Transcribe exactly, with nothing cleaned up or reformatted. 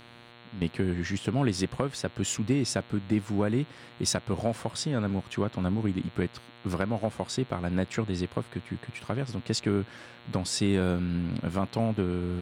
mais que justement les épreuves, ça peut souder et ça peut dévoiler et ça peut renforcer un amour. Tu vois, ton amour, il, il peut être vraiment renforcé par la nature des épreuves que tu, que tu traverses. Donc, qu'est-ce que dans ces euh, vingt ans de,